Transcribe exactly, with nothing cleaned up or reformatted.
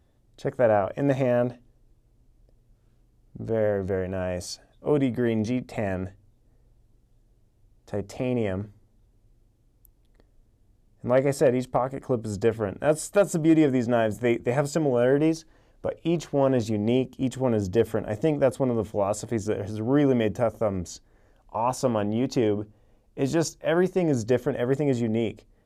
Check that out, in the hand. Very, very nice. O D green G ten, titanium. And like I said, each pocket clip is different. That's, that's the beauty of these knives. They, they have similarities, but each one is unique, each one is different. I think that's one of the philosophies that has really made Tough Thumbs awesome on YouTube, is just everything is different, everything is unique.